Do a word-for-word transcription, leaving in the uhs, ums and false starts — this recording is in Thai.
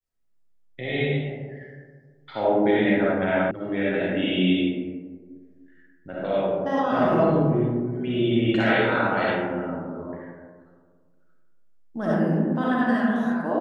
เอ๊ะเขาเป็นยังไงทำงานโรงเรียนไหนดีแล้วก็ได้แล้วแล้วมีมีมีไกด์พาไปไหมครับน้องเนี่ยเหมือนตอนนั้นๆนะคะก็